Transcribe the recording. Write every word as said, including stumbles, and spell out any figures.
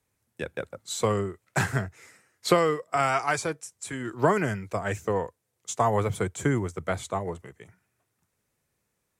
Yep, yep, yep. So, so uh, I said to Ronan that I thought Star Wars Episode two was the best Star Wars movie.